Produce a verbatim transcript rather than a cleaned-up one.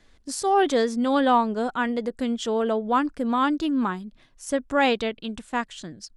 The soldiers, no longer under the control of one commanding mind, separated into factions.